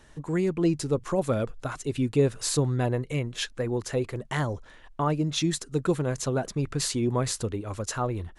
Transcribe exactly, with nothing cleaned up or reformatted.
Agreeably to the proverb that if you give some men an inch, they will take an ell, I induced the governor to let me pursue my study of Italian.